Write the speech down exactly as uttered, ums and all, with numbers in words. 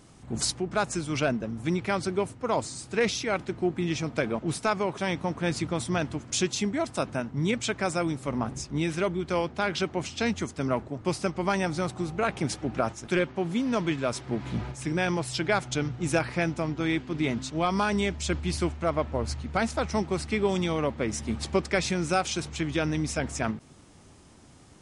współpracy z urzędem wynikającego wprost z treści artykułu pięćdziesiątego ustawy o ochronie konkurencji i konsumentów przedsiębiorca ten nie przekazał informacji. Nie zrobił to także po wszczęciu w tym roku postępowania w związku z brakiem współpracy, które powinno być dla spółki sygnałem ostrzegawczym i zachętą do jej podjęcia. Łamanie przepisów prawa Polski, państwa członkowskiego Unii Europejskiej spotka się zawsze z przewidzianymi sankcjami.